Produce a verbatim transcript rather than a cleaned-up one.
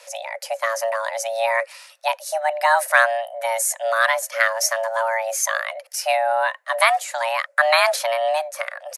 you know, two thousand dollars a year, yet he would go from this modest house on the Lower East Side to eventually a mansion in Midtown.